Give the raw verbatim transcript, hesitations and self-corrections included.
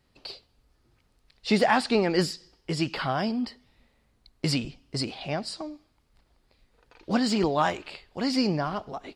She's asking him, is, is he kind? Is he, is he handsome? What is he like? What is he not like?